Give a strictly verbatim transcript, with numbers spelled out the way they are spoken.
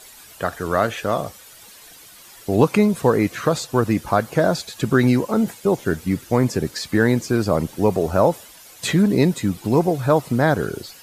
Doctor Raj Shah. Looking for a trustworthy podcast to bring you unfiltered viewpoints and experiences on global health? Tune into Global Health Matters,